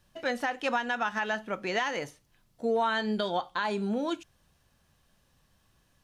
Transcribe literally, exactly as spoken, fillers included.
Pensar que van a bajar las propiedades cuando hay mucho